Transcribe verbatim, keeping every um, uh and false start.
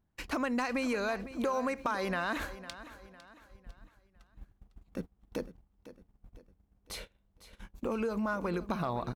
ถ้ามันได้ไม่เยอะโดไม่ไปนะแต่แต่โดเลือกมากไปหรือเปล่าอ่ะ